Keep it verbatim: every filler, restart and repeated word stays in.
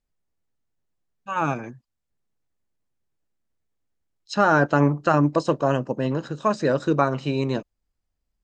ใช่ใช่ตามตามประสบการณ์ของผมเองก็คือข้อเสียก็คือบางทีเนี่ย